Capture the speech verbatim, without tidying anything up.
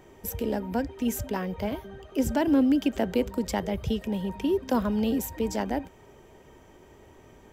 इसके लगभग तीस प्लांट हैं। इस बार मम्मी की तबीयत कुछ ज़्यादा ठीक नहीं थी तो हमने इस पे ज़्यादा